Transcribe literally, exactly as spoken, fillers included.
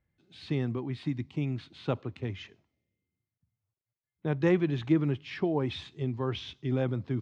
sin, but we see the king's supplication. Now, David is given a choice in verse eleven through